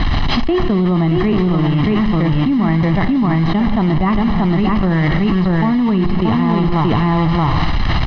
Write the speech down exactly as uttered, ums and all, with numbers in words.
She faced the little men gratefully, and gratefully, a few more, and a few more, and jumped on the back, jumped on the back bird, bird, borne away to the Isle of Lost.